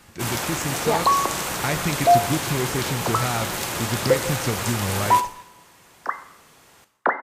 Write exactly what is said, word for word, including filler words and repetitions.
The, the kissing sucks. Yeah. I think it's a good conversation to have with a great sense of humor, right?